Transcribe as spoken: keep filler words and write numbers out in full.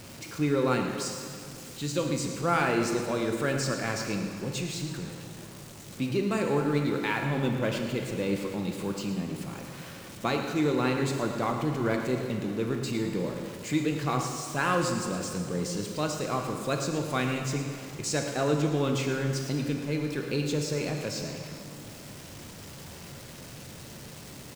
clear aligners. Just don't be surprised if all your friends start asking, what's your secret? Begin by ordering your at-home impression kit today for only fourteen ninety-five. Bite Clear aligners are doctor-directed and delivered to your door. Treatment costs thousands less than braces, plus they offer flexible financing, accept eligible insurance, and you can pay with your H S A F S A.